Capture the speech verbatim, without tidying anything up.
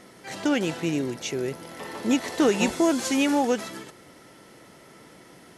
Кто не переучивает? Никто. Японцы не могут